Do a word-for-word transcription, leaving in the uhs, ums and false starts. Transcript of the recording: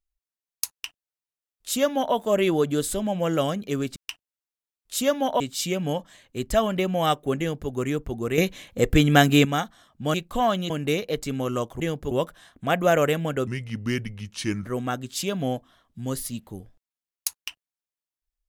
Chiemo ok oriwo josomo molony e weche chiemo e chiemo e taonde moa kuonde mopogore opogore e piny mangima mondo gikony kuonde e timo lokruok madwarore mondo mi gibed gi chenro mag chiemo mosiko.